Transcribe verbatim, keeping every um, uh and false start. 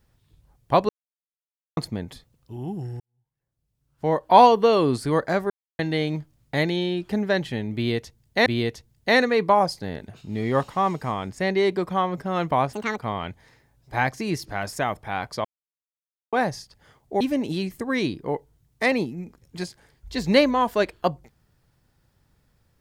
Public announcement. Ooh. For all those who are ever attending any convention, be it be it Anime Boston, New York Comic Con, San Diego Comic Con, Boston Comic Con, PAX East, PAX South, PAX West, or even E three, or any, just just name off like a